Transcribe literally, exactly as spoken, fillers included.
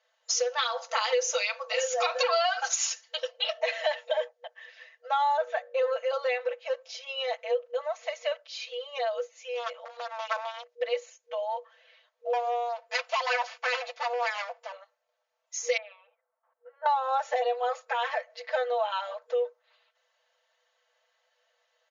Opcional, tá? Eu sou emo desses quatro anos. Nossa, eu, eu lembro que eu tinha, eu, eu não sei se eu tinha ou se uma amiga me emprestou um, aquela All-Star de cano alto. Sim. Nossa, era uma All-Star de cano alto.